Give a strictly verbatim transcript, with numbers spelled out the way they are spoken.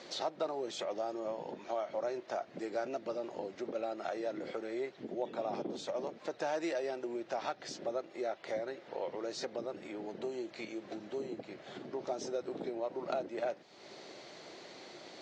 haddana way socdaan muxuu xoreynta deegaano badan oo Jubbaland ayaa la xoreeyay kuwa kala hadda socdo fatahaadii ayaan dhaweytaa hakis badan ayaa keenay oo culays badan iyo wadooyinkii iyo buundooyinkii dhulkan sidaad ogtiin waa dhul aad iyo aad